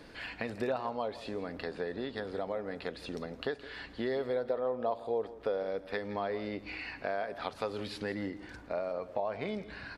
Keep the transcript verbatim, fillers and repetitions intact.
Հենց դրա համար սիրում ենք քեզ Էրիկ, հենց դրա համար մենք էլ սիրում ենք քեզ եւ վերադառնալու նախորդ թեմայի այդ հարցազրույցների պահին